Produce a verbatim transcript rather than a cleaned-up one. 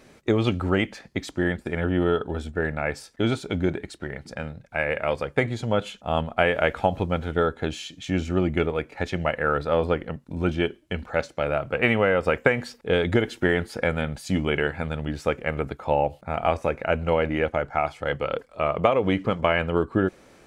It was a great experience. The interviewer was very nice. It was just a good experience. And I, I was like, thank you so much. Um, I, I complimented her because she, she was really good at like catching my errors. I was like legit impressed by that. But anyway, I was like, thanks, uh, good experience. And then see you later. And then we just like ended the call. Uh, I was like, I had no idea if I passed right. But uh, about a week went by and the recruiter